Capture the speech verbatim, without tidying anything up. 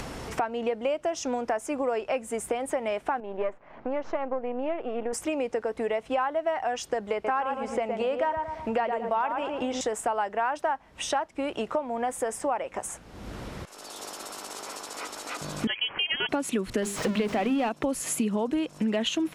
Familje Bletësh mund të asiguroj ekzistencën e familjes. Një shembull i mirë i ilustrimit të këtyre fjalëve është bletari Hysen Gega nga Lëmbardhi, ish Sallagrazhda, fshat ky i komunës Suarekës. Pas luftës, bletaria pos si hobi nga shumë